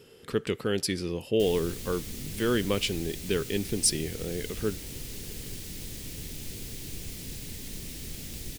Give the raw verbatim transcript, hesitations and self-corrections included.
cryptocurrencies as a whole are, are very much in the, their infancy. I've heard